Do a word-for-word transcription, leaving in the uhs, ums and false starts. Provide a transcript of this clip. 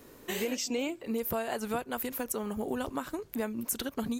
Wenig Schnee? Nee, voll. Also wir wollten auf jeden Fall so nochmal Urlaub machen. Wir haben zu dritt noch nie